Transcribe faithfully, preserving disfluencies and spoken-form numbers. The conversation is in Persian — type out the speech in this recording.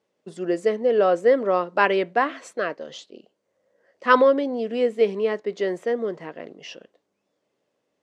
حضور ذهن لازم را برای بحث نداشتی. تمام نیروی ذهنیت به جنسن منتقل می شد.